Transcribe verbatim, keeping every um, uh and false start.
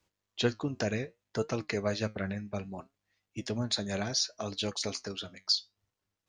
Jo et contaré tot el que vaja aprenent pel món, i tu m'ensenyaràs els jocs dels teus amics.